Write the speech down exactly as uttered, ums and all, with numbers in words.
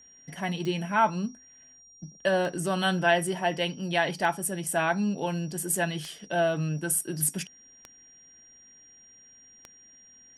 keine Ideen haben, äh, sondern weil sie halt denken, ja, ich darf es ja nicht sagen und das ist ja nicht, ähm, das, das bestimmt